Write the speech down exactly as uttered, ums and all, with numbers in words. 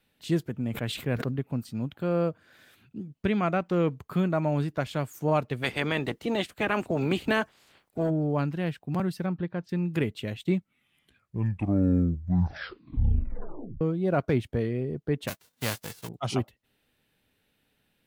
apreciez pe tine ca și creator de conținut, că prima dată când am auzit așa foarte vehement de tine, știu că eram cu Mihnea, cu Andreea și cu Marius, eram plecați în Grecia, știi? Într-o... Era pe aici, pe, pe chat. Ia stai să... Așa. Uite.